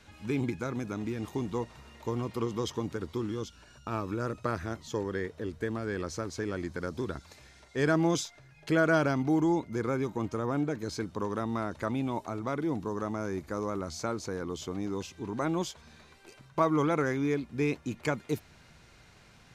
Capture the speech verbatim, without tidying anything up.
de invitarme también junto con otros dos contertulios a hablar paja sobre el tema de la salsa y la literatura. Éramos Clara Aramburu de Radio Contrabanda, que es el programa Camino al Barrio, un programa dedicado a la salsa y a los sonidos urbanos. Pablo Larraguiel de I C A T F